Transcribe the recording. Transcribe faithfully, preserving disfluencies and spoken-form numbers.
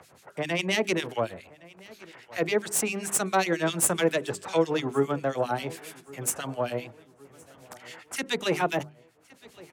in a negative way. Have you ever seen somebody or known somebody that just totally ruined their life in some way? Typically, how that